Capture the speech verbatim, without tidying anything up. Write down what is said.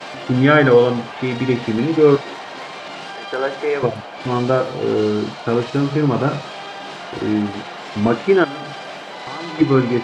kimya ile olan bir birikimini gördüm. Mesela şeye bak, şu anda e, çalıştığım firmada e, makinenin hangi bölgesi